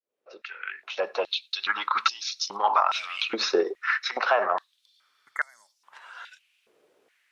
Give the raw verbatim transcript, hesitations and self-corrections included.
Donc, euh, et puis là, t'as, t'as dû l'écouter, effectivement, bah, c'est, c'est une crème. Hein. Carrément.